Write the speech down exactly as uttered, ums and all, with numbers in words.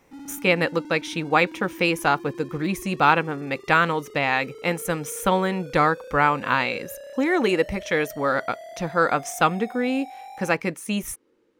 scan that looked like she wiped her face off with the greasy bottom of a McDonald's bag and some sullen, dark brown eyes. Clearly, the pictures were, uh, to her, of some degree, because I could see